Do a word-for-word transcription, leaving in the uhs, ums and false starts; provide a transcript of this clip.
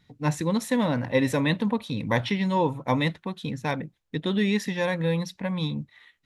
Na segunda semana, eles aumentam um pouquinho, bati de novo, aumenta um pouquinho, sabe? E tudo isso gera ganhos para mim.